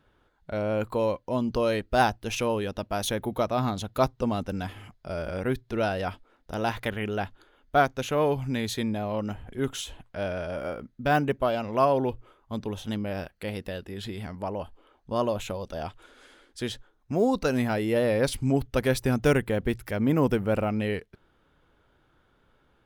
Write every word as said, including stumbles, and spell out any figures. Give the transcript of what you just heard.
öö, kun on toi päättöshow, jota pääsee kuka tahansa katsomaan tänne öö, Ryttylään ja, tai Lähkärille. Päättöshow, niin sinne on yksi öö, bändipajan laulu on tulossa, niin me kehiteltiin siihen valo, valoshowta. Ja siis muuten ihan jees, mutta kesti ihan törkeä pitkään minuutin verran, niin